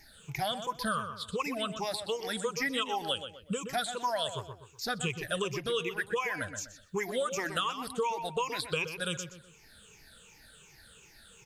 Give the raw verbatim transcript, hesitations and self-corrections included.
Comfort terms, twenty-one plus only, Virginia only. New customer offer, subject to eligibility requirements. Rewards are non-withdrawable bonus bets that ex